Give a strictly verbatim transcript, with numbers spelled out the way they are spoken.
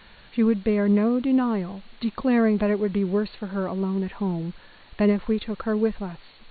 She would bear no denial, declaring that it would be worse for her alone at home than if we took her with us.